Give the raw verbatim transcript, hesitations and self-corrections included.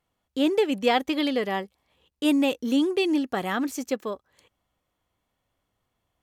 എൻറെ വിദ്യാർത്ഥികളിൽ ഒരാൾ എന്നെ ലിങ്ക്ഡ്ഇന്നിൽ പരാമർശിച്ചപ്പോ